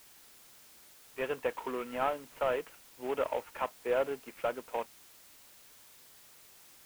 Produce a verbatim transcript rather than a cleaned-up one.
Während der kolonialen Zeit wurde auf Kap Verde die Flagge Port